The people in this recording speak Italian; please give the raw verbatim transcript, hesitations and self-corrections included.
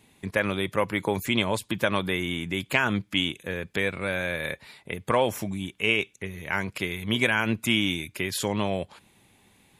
all'interno dei propri confini ospitano dei, dei campi eh, per eh, profughi e eh, anche migranti che sono